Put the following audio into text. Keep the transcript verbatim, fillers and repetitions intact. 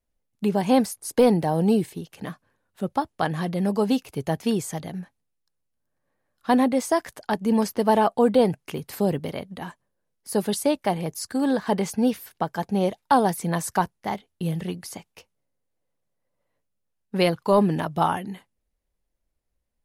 De var hemskt spända och nyfikna, för pappan hade något viktigt att visa dem. Han hade sagt att de måste vara ordentligt förberedda, så för säkerhets skull hade Sniff packat ner alla sina skatter i en ryggsäck. Välkomna barn.